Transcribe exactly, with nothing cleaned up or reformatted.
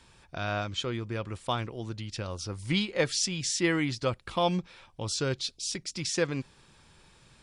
Uh, I'm sure you'll be able to find all the details. v f c series dot com or search sixty-seven